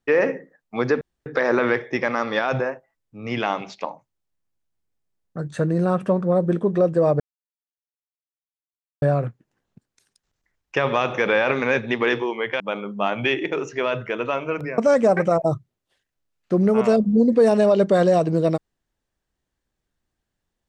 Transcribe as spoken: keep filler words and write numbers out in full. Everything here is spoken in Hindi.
ये मुझे पहला व्यक्ति का नाम याद है, नील आर्मस्ट्रॉन्ग। अच्छा, नील आर्मस्ट्रॉन्ग तुम्हारा बिल्कुल गलत जवाब है यार। क्या बात कर रहा है यार, मैंने इतनी बड़ी भूमिका बन बांधी, उसके बाद गलत आंसर दिया। पता है क्या बताया? तुमने बताया हाँ। मून पे जाने वाले पहले आदमी का नाम।